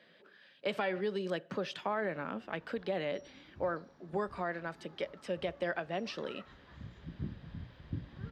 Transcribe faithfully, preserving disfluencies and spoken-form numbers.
If I really like pushed hard enough, I could get it, or work hard enough to get to get there eventually.